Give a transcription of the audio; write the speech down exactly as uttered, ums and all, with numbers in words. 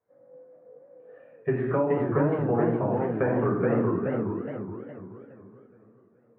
It's called the principle of favor.